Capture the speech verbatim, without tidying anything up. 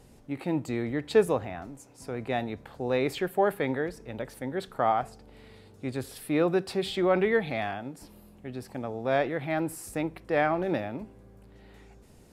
you can do your chisel hands. So again, you place your four fingers, index fingers crossed. You just feel the tissue under your hands. You're just going to let your hands sink down and in.